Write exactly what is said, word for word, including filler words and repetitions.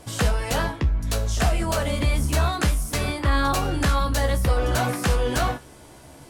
Show ya, show you what it is you're missing out. No, better solo, solo.